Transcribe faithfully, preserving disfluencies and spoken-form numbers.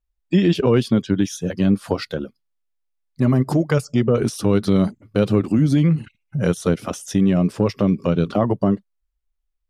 die ich euch natürlich sehr gern vorstelle. Ja, mein Co-Gastgeber ist heute Berthold Rüsing. Er ist seit fast zehn Jahren Vorstand bei der Targobank